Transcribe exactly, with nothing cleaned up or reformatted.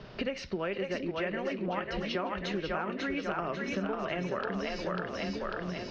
Kid exploit is that you generally want to jump to the boundaries of symbols and words.